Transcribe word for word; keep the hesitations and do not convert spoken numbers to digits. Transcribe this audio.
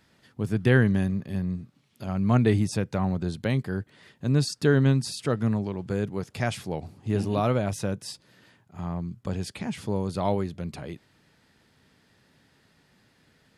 with the dairyman, and on Monday he sat down with his banker, and this dairyman's struggling a little bit with cash flow. He has mm-hmm. a lot of assets, um, but his cash flow has always been tight.